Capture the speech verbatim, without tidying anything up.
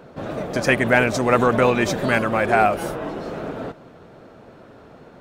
to take advantage of whatever abilities your commander might have.